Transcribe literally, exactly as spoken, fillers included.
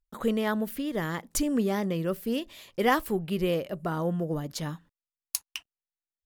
Kwene ya mufira timu ya Nairobi irafungire bao mugwanja.